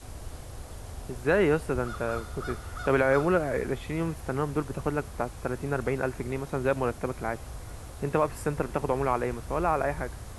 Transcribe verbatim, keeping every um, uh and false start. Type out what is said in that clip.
ازاي يا اسطى؟ ده انت كنت، طب العمولة عشرين يوم تستناهم دول بتاخد لك بتاع تلاتين اربعين الف جنيه مثلا زي مرتبك العادي. انت بقى في السنتر بتاخد عمولة على ايه مثلا؟ ولا على اي حاجة؟